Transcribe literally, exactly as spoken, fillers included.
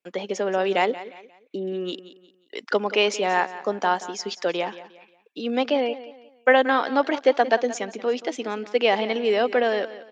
antes de que se vuelva viral, y como que decía, contaba así su historia, y me quedé, pero no, no presté tanta atención, tipo, viste, así cuando te quedas en el video, pero